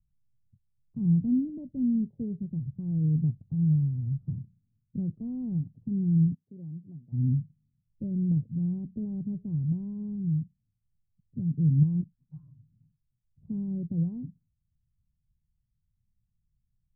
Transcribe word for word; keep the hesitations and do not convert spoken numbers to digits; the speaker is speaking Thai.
อ๋อตอนนี้โบเป็นครูภาษาไทยแบบออนไลน์อะค่ะแล้วก็ทำงาน freelance เหมือนกันเป็นแบบว่าแปลภาษาบ้างอย่างอื่นบ้างใช่แต่ว่า